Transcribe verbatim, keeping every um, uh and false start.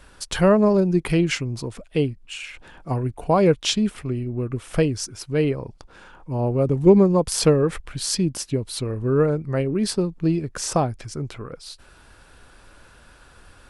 External indications of age are required chiefly where the face is veiled, or where the woman observed precedes the observer and may reasonably excite his interest.